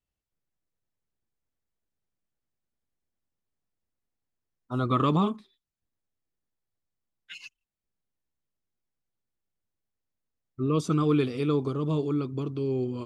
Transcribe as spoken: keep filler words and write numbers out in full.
انا اجربها. خلاص انا هقول للعيله واجربها واقول لك برضو